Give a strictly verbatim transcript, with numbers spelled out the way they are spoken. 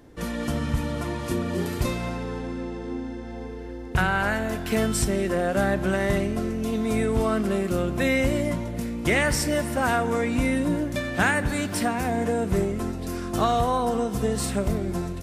I can't say that I blame you one little bit. Guess if I were you, I'd be tired of it, all of this hurt.